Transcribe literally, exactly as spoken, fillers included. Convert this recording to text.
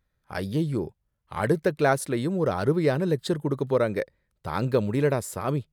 அய்யய்யோ! அடுத்த கிளாஸ்லயும் ஒரு அறுவையான லெக்ச்சர் குடுக்கப் போறாங்க, தாங்க முடியலடா சாமி!